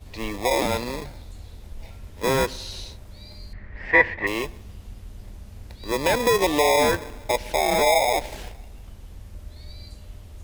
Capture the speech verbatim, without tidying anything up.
one, verse fifty, remember the Lord afar off,